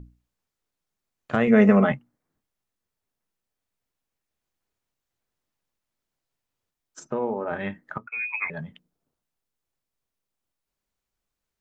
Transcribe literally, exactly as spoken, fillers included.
大概ではない。そうだね。革命だね。